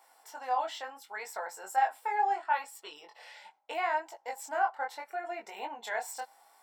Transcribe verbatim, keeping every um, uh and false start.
to the ocean's resources at fairly high speed, and it's not particularly dangerous to